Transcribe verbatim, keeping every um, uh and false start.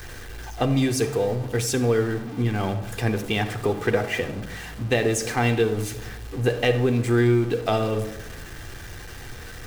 a musical or similar, you know, kind of theatrical production that is kind of the Edwin Drood of